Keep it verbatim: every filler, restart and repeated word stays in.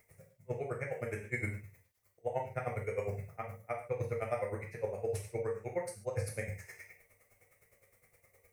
the Lord helped me to do a long time ago. I, I feel as though I have a retell the whole story. The Lord's blessed me